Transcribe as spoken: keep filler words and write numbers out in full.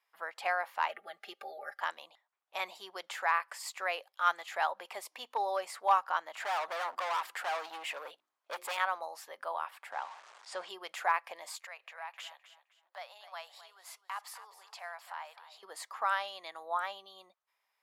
were terrified when people were coming. And he would track straight on the trail, because people always walk on the trail. They don't go off trail usually. It's animals that go off trail. So he would track in a straight direction. But anyway, he was absolutely terrified. He was crying and whining.